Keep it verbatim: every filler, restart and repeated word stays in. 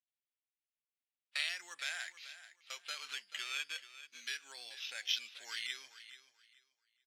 And we're back. Hope that was a good mid-roll section for you.